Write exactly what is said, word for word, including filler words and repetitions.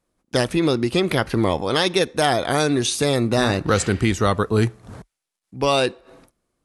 that female that became Captain Marvel. And I get that. I understand that. Rest in peace, Robert Lee. But